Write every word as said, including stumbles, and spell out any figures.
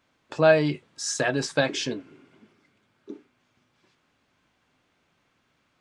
Play Satisfaction.